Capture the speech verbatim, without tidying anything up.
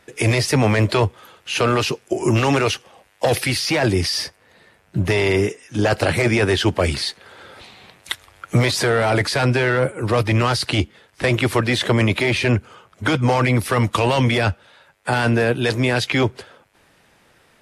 En este momento son los números oficiales de la tragedia de su país. Mister Alexander Rodinoski, thank you for this communication. Good morning from Colombia. And uh, let me ask you,